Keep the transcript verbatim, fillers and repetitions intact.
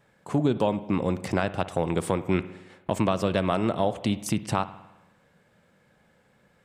Kugelbomben und Knallpatronen gefunden. Offenbar soll der Mann auch die Zitat